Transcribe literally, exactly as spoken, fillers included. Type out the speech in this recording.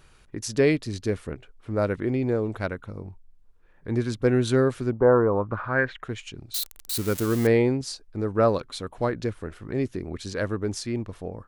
Its date is different from that of any known catacomb, and it has been reserved for the burial of the highest Christians, so that the remains and the relics are quite different from anything which has ever been seen before.